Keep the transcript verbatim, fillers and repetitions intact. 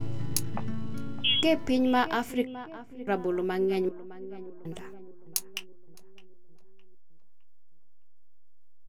Ke piny ma Afrika rabolo mang'eny